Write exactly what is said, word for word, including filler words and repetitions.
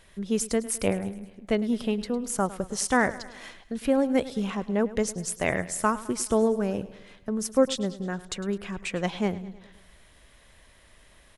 He stood staring. Then he came to himself with a start, and feeling that he had no business there, softly stole away and was fortunate enough to recapture the hen.